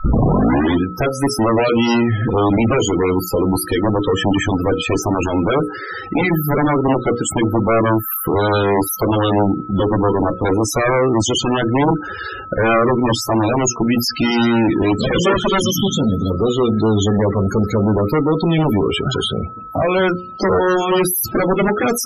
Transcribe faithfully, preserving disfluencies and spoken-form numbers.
Tak zdecydowali liderzy województwa lubuskiego, bo to osiemdziesiąt dwa dzisiaj samorządy, i w ramach demokratycznych wyborów stanąłem do wyboru na prezesa Zrzeszenia Gmin, również sam Janusz Kubicki. To jest chyba zaskoczenie, prawda, że, że miał pan kontrkandydatę, bo o tym nie mówiło się wcześniej. Ale to jest prawo demokracji.